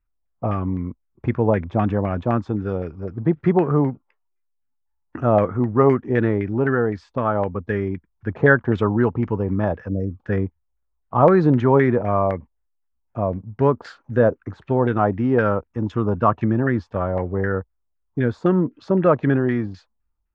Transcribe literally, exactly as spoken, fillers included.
um, people like John Jeremiah Johnson, the the, the people who uh, who wrote in a literary style, but they the characters are real people they met, and they they I always enjoyed uh, uh, books that explored an idea in sort of the documentary style, where you know some some documentaries